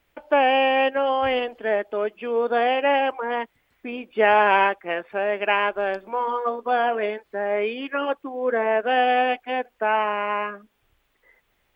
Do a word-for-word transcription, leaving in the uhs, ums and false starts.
Però entre tots judarem a pitjar, que Sagrada és molt valenta i no atura de cantar.